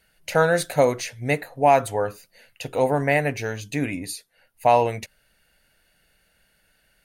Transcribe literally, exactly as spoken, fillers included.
Turner's coach Mick Wadsworth took over manager's duties following